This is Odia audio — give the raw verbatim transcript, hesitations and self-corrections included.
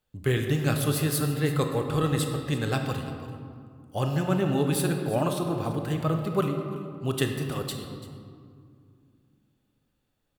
ବିଲ୍ଡିଂ ଆସୋସିଏସନରେ ଏକ କଠୋର ନିଷ୍ପତ୍ତି ନେଲା ପରେ ଅନ୍ୟମାନେ ମୋ ବିଷୟରେ କ'ଣ ସବୁ ଭାବୁଥାଇପାରନ୍ତି ବୋଲି ମୁଁ ଚିନ୍ତିତ ଅଛି।